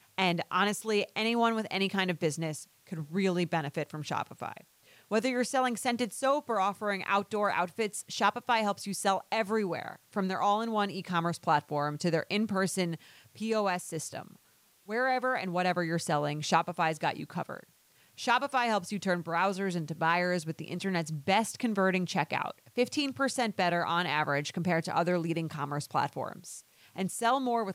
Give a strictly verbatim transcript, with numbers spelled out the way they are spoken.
And honestly, anyone with any kind of business could really benefit from Shopify. Whether you're selling scented soap or offering outdoor outfits, Shopify helps you sell everywhere, from their all-in-one e-commerce platform to their in-person P O S system. Wherever and whatever you're selling, Shopify's got you covered. Shopify helps you turn browsers into buyers with the internet's best converting checkout, fifteen percent better on average compared to other leading commerce platforms. And sell more with